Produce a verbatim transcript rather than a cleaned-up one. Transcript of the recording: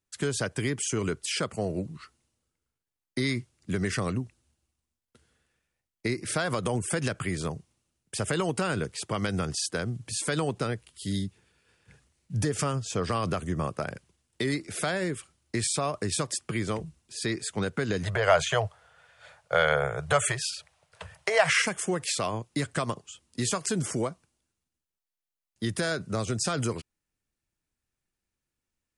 Parce que ça tripe sur le petit chaperon rouge et le méchant loup. Et Fèvre a donc fait de la prison. Puis ça fait longtemps là, qu'il se promène dans le système, puis ça fait longtemps qu'il défend ce genre d'argumentaire. Et Fèvre est, sort, est sorti de prison, c'est ce qu'on appelle la libération euh, d'office. Et à chaque fois qu'il sort, il recommence. Il est sorti une fois, il était dans une salle d'urgence.